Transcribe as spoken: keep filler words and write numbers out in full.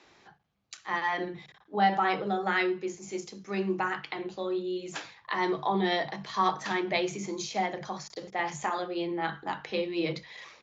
um, whereby it will allow businesses to bring back employees um, on a, a part-time basis and share the cost of their salary in that, that period.